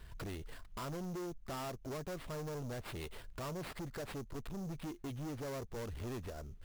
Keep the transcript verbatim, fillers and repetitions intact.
আনন্দে তার quarter final ম্যাচে কামস্কির কাছে প্রথম দিকে এগিয়ে যাওয়ার পর হেরে যান।